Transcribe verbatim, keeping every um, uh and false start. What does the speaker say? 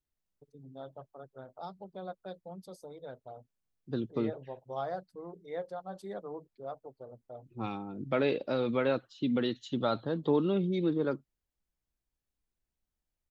तीन हजार का फर्क रहता है। आपको क्या लगता है कौन सा सही रहता है? बिल्कुल। एयर वाया थ्रू एयर जाना चाहिए, रोड क्या, आपको क्या लगता है? हाँ, बड़े अ, बड़े अच्छी बड़ी अच्छी बात है, दोनों ही मुझे लगता